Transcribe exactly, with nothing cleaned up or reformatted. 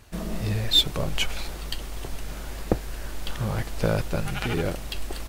Yes, a bunch of like that, and the uh,